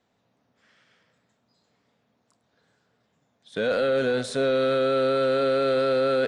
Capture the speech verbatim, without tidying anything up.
سأل سائل